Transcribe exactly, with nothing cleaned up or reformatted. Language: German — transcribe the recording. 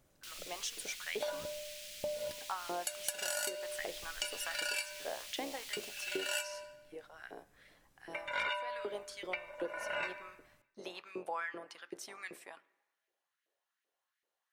Menschen zu sprechen, äh, die sie als queer bezeichnen, also sei das jetzt ihre Genderidentität, ihre äh, sexuelle Orientierung oder wie sie im Leben leben wollen und ihre Beziehungen führen.